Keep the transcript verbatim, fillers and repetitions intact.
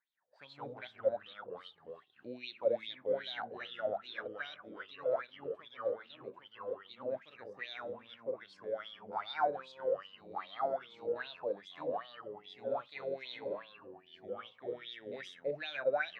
son muy prácticos. Y por ejemplo, la Libertad tiene un buen uso y no me gusta que juega un uso. Es la verdad.